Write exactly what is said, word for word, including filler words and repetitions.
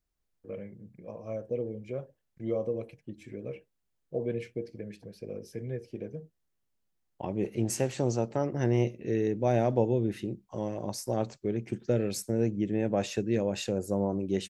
hayatları boyunca rüyada vakit geçiriyorlar. O beni çok etkilemişti mesela. Seni ne etkiledi? Abi Inception zaten hani e, bayağı baba bir film. Ama aslında artık böyle kültler arasında da girmeye başladı yavaş yavaş zamanın